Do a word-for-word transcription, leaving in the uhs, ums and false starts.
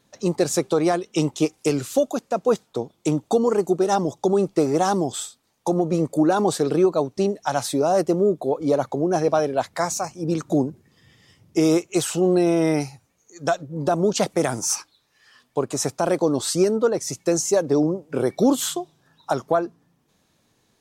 intersectorial en que el foco está puesto en cómo recuperamos, cómo integramos, cómo vinculamos el río Cautín a la ciudad de Temuco y a las comunas de Padre Las Casas y Vilcún, eh, es un, eh, da, da mucha esperanza, porque se está reconociendo la existencia de un recurso al cual